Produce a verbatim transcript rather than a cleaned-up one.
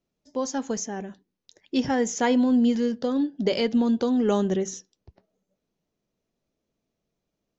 Esposa fue Sarah, hija de Simon Middleton de Edmonton, Londres.